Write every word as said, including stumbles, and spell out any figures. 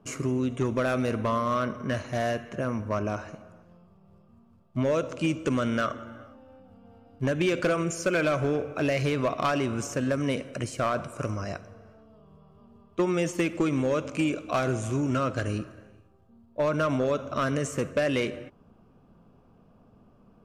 शुरू जो बड़ा मेहरबान नहायत रहम वाला है। मौत की तमन्ना। नबी अकरम सल्लल्लाहु अलैहि वआलिहि वसल्लम ने इरशाद फरमाया, तुम में से कोई मौत की आरजू ना करे और ना मौत आने से पहले